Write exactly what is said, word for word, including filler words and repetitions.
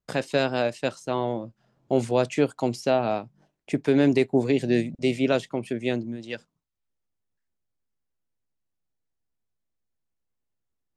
préfère euh, faire ça en, en voiture, comme ça, euh, tu peux même découvrir de- des villages comme tu viens de me dire.